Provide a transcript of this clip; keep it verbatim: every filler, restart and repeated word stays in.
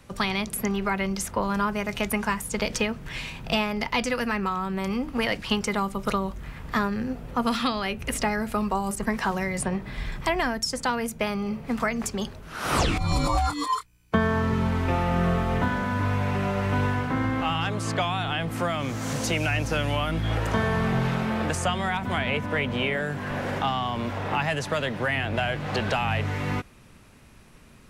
planets, and you brought it into school, and all the other kids in class did it too. And I did it with my mom, and we like painted all the little, um, all the little like styrofoam balls, different colors, and I don't know, it's just always been important to me. Uh, I'm Scott. I'm from Team nine seven one. The summer after my eighth grade year, um, I had this brother Grant that died.